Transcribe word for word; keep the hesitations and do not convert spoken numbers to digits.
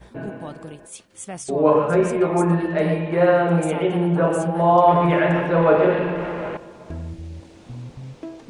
u Podgorici. Sve su وخير الأيام عند الله عز وجل